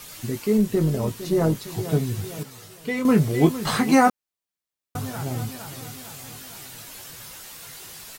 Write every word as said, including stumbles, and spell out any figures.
내 게임 때문에 어찌할지 걱정입니다. 게임을 못하게 하는